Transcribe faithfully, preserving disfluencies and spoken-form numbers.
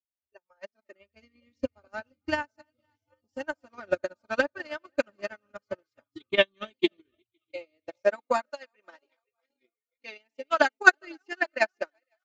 la maestra tenía que dividirse para darles clases. Entonces nosotros, lo que nosotros les pedíamos que nos dieran una solución. ¿De qué año hay que nivel? Eh, tercero o cuarto de primaria, que viene siendo la cuarta edición de creación.